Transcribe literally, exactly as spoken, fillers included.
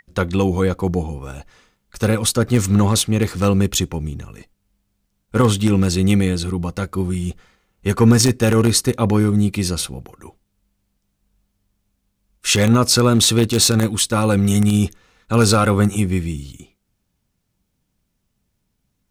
tak dlouho jako bohové, které ostatně v mnoha směrech velmi připomínaly. Rozdíl mezi nimi je zhruba takový, jako mezi teroristy a bojovníky za svobodu. Vše na celém světě se neustále mění, ale zároveň i vyvíjí.